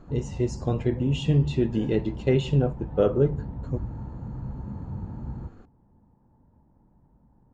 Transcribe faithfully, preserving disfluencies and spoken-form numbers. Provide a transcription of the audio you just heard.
Is his contribution to the education of the public